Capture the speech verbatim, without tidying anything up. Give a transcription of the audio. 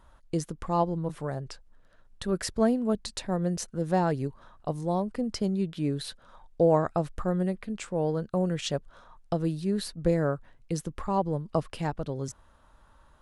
is the problem of rent, to explain what determines the value of long-continued use or of permanent control and ownership of a use bearer is the problem of capitalism.